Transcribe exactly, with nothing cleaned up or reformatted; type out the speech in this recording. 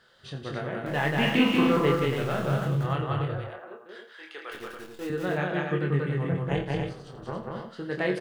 Mention பண்றாங்க. இந்த additive புரோட்டோடைப்பிங்ல தான் நாலு நாலு வகையாக பிரிக்கப்படுகிறது. ஸோ இதுதான் ரேபிட் புரோட்டோடைப்பிங்கோட டைப்ஸ் சொல்றோம். ஸோ இந்த டைப்ஸ்